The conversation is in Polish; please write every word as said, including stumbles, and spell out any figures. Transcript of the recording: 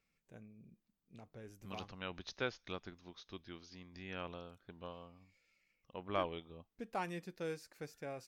ten na P S dwa. Może to miał być test dla tych dwóch studiów z Indii, ale chyba oblały go. Pytanie, czy to jest kwestia